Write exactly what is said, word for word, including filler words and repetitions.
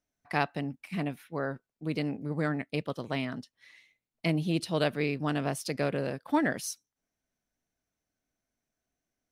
up and kind of were, we didn't, we weren't able to land. And he told every one of us to go to the corners.